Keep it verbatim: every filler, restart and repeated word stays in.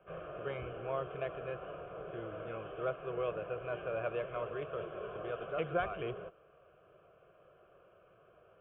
to bring more connectedness to, you know, the rest of the world that doesn't necessarily have the economic resources to be able to justify. Exactly.